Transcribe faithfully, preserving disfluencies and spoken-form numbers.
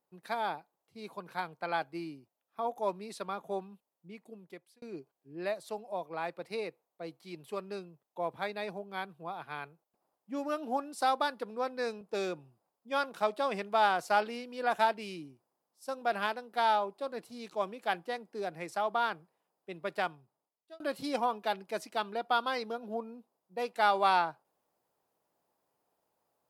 สินค้าที่ค่อนข้างตลาดดีเฮาก็มีสมาคมมีกลุ่มเก็บซื้อและส่งออกหลายประเทศไปจีนส่วนหนึ่งก็ภายในโรงงานหัวอาหารอยู่เมืองหุนชาวบ้านจำนวนหนึ่งเติมย้อนเขาเจ้าเห็นว่าสาลีมีราคาดีซึ่งปัญหาดังกล่าวเจ้าหน้าที่ก็มีการแจ้งเตือนให้ชาวบ้านเป็นประจำเจ้าหน้าที่ห้องกันกสิกรรมและป่าไม้เมืองหุนได้กล่าวว่า